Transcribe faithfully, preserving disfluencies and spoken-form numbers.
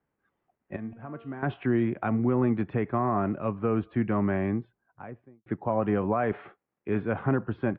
and how much mastery I'm willing to take on of those two domains, I think the quality of life is one hundred percent